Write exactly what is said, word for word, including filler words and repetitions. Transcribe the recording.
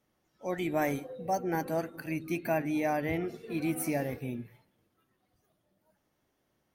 Hori bai, bat nator kritikariaren iritziarekin.